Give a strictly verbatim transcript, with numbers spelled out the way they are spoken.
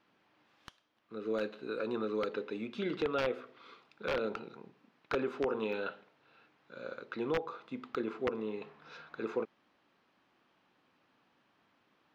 называют, они называют это utility knife, Калифорния, клинок типа Калифорнии, Калифорния.